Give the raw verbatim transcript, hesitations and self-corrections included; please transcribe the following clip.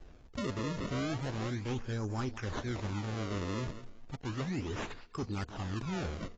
The baby had on both their white dresses and their ring, but the youngest could not find her.